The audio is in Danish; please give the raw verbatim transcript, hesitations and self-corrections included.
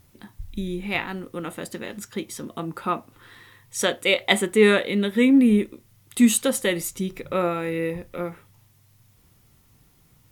i hæren under første verdenskrig, som omkom. Så det, altså, det er en rimelig dyster statistik, og, øh, og